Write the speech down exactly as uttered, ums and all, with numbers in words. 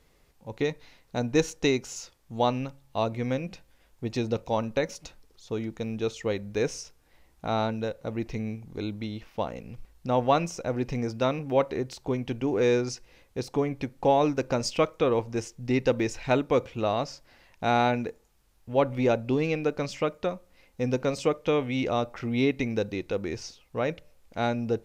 Okay, and this takes one argument, which is the context. So you can just write this and everything will be fine. Now once everything is done, what it's going to do is it's going to call the constructor of this database helper class. And what we are doing in the constructor, in the constructor we are creating the database, right? And the